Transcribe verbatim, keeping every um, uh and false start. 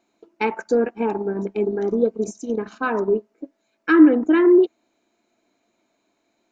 Hector Herman e Maria Cristina Harwick hanno entrambi